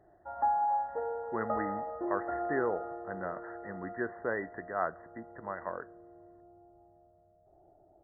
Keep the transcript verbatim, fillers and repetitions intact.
when we are still enough and we just say to God, speak to my heart.